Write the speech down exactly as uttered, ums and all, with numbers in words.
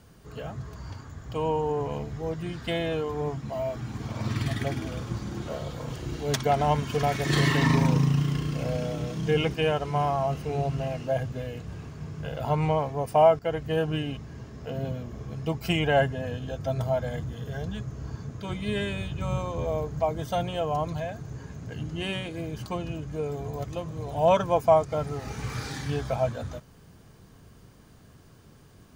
क्या तो वो जी के वो मतलब वो गाना हम सुना करते थे जो दिल के अरमा आंसुओं में बह गए, हम वफा करके भी दुखी रह गए या तन्हा रह गए हैं जी। तो ये जो पाकिस्तानी अवाम है ये इसको मतलब और वफा कर ये कहा जाता है।